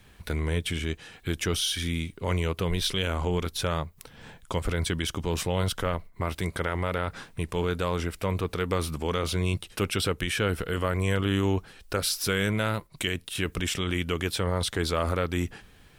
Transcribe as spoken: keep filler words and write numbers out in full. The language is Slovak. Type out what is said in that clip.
ten meč, že čo si oni o tom myslia. Hovorca Konferencie biskupov Slovenska Martin Kramara mi povedal, že v tomto treba zdôrazniť to, čo sa píše aj v Evanjeliu, tá scéna, keď prišli do Getsemanskej záhrady